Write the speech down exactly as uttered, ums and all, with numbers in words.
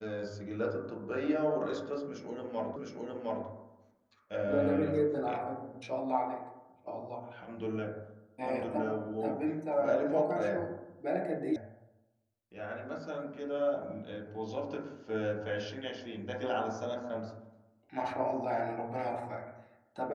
السجلات الطبية ورئيس قسم شؤون المرضى شؤون المرضى. ده جميل جدا على فكرة، ما شاء الله عليك، ما شاء الله. الحمد لله الحمد لله. طب انت بقالي يعني. بقالك قد ايه؟ يعني مثلا كده اتوظفت في في ألفين وعشرين، داخل على السنة الخامسة. ما شاء الله، يعني ربنا يوفقك. طب